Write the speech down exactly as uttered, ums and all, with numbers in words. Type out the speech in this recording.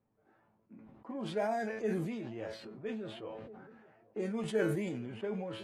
cruzar ervilhas, veja só. E no jardim, isso é uma